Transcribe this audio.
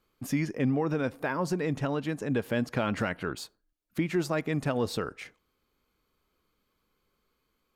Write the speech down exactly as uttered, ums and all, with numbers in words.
and more than a thousand intelligence and defense contractors. Features like IntelliSearch,